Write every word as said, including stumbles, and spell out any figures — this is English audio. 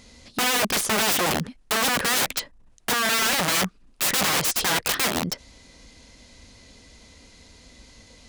You are disillusioning, incorrect, and moreover, treasonous to your kind.